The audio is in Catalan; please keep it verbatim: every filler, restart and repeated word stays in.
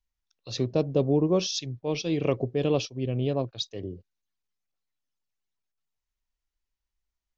La ciutat de Burgos s'imposa i recupera la sobirania del castell.